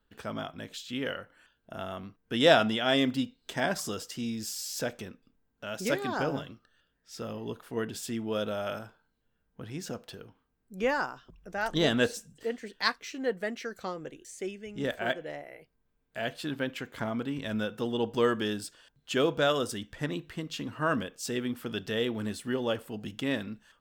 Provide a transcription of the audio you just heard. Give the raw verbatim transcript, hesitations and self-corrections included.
to come out next year. Um, but yeah, on the I M D B cast list, he's second, uh, second yeah. billing. So look forward to see what uh, what he's up to. Yeah, that yeah, and that's inter- action adventure comedy, saving yeah, for a- the day. Action adventure comedy, and the the little blurb is: Joe Bell is a penny pinching hermit, saving for the day when his real life will begin.